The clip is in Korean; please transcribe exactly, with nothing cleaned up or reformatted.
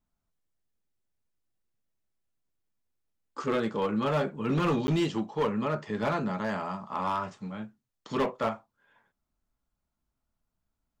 그러니까 얼마나, 얼마나 운이 좋고 얼마나 대단한 나라야. 아, 정말 부럽다.